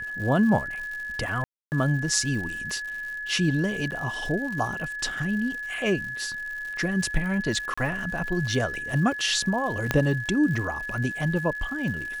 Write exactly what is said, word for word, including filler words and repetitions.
One morning, down among the seaweeds, she laid a whole lot of tiny eggs, transparent as crab-apple jelly and much smaller than a dewdrop on the end of a pine leaf.